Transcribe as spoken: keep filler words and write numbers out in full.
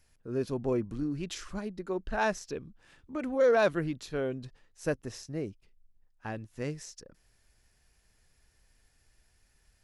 Little Boy Blue, he tried to go past him, but wherever he turned sat the snake and faced him.